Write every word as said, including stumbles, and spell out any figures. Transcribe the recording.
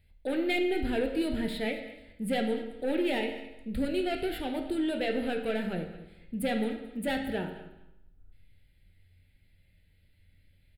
অন্যান্য ভারতীয় ভাষায় যেমন ওড়িয়ায় ধ্বনিগত সমতুল্য ব্যবহার করা হয়, যেমন যাত্রা।